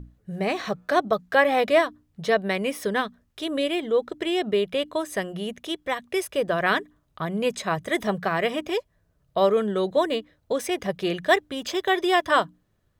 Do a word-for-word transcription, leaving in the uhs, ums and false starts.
मैं हक्का बक्का रह गया जब मैंने सुना कि मेरे लोकप्रिय बेटे को संगीत की प्रैक्टिस के दौरान अन्य छात्र धमका रहे थे और उन लोगों ने उसे धकेल कर पीछे कर दिया था।